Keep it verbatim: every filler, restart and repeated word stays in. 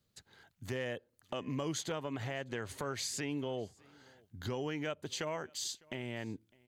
that uh, most of them had their first single going up the charts, and